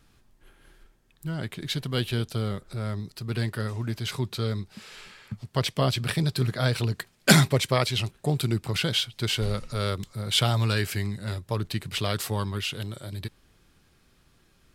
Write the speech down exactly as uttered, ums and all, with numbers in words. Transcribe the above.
Ja, ik, ik zit een beetje te, um, te bedenken hoe dit is goed. Um, participatie begint natuurlijk eigenlijk... Participatie is een continu proces tussen uh, uh, samenleving, uh, politieke besluitvormers en, en